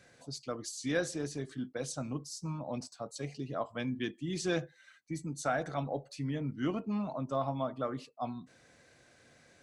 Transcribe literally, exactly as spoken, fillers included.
ist, glaube ich, sehr, sehr, sehr viel besser nutzen und tatsächlich auch, wenn wir diese, diesen Zeitraum optimieren würden, und da haben wir, glaube ich, am